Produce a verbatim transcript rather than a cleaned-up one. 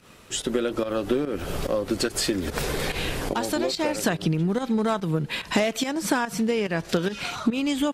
Üstü belə qara deyil, adıca çildir. Astara şəhər sakini Murad Muradovun Həyatiyanın sahəsində yaratdığı mini